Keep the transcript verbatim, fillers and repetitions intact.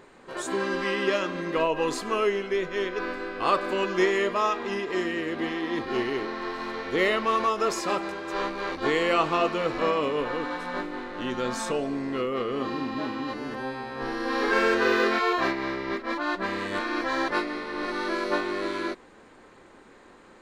Stod igen gav oss möjlighet att få leva i evighet. Det man hade sagt, det jag hade hört i den sången.